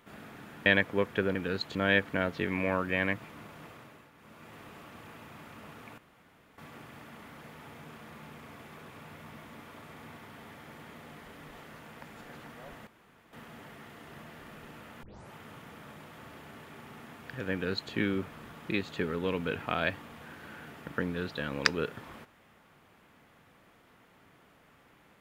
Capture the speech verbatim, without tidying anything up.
organic look to the this knife. Now it's even more organic. I think those two, these two are a little bit high. I'll bring those down a little bit.